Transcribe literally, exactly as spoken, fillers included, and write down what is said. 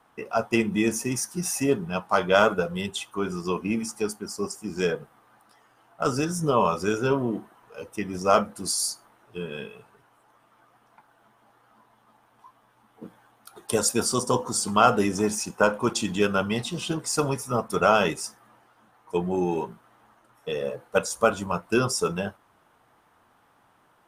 a tendência é esquecer, né? Apagar da mente coisas horríveis que as pessoas fizeram. Às vezes não, às vezes é o, aqueles hábitos é, que as pessoas estão acostumadas a exercitar cotidianamente, achando que são muito naturais, como é, participar de matança, né?